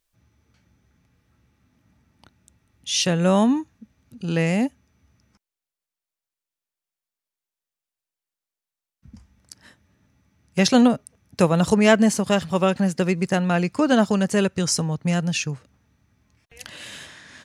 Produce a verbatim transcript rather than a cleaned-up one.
שלום ל... יש לנו... טוב, אנחנו מיד נשוחח עם חבר הכנסת דוד ביטן מהליכוד, אנחנו נצא לפרסומות, מיד נשוב.